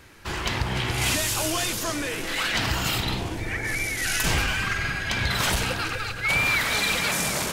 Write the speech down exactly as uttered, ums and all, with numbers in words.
Get away from me!